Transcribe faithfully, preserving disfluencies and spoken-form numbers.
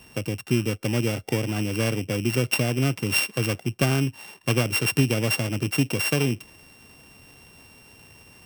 levelet küldött a magyar kormány az Európai Bizottságnak, és ezek után, legalábbis a Spiegel vasárnapi cikke szerint